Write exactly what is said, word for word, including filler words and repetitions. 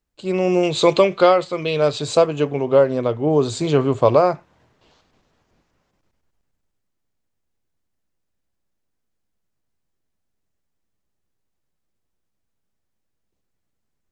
que não, não são tão caros também lá. Você sabe de algum lugar em Alagoas, assim, já ouviu falar?